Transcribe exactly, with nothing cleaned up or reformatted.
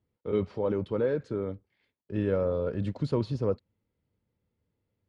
euh, pour aller aux toilettes. euh, et, euh, et du coup, ça aussi, ça va.